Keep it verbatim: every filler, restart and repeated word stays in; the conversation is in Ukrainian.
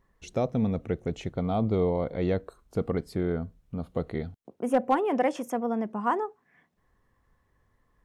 Штатами, наприклад, чи Канадою, а як це працює навпаки? З Японією, до речі, це було непогано.